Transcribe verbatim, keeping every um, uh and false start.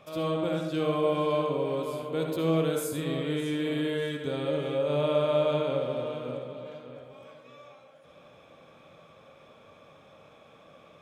تا به جز به تو رسیدم